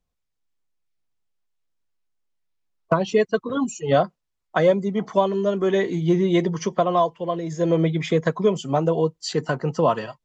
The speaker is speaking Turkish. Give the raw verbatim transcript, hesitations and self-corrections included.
Sen şeye takılıyor musun ya? IMDb puanından böyle yedi, yedi buçuk falan altı olanı izlememe gibi şeye takılıyor musun? Bende o şey takıntı var ya.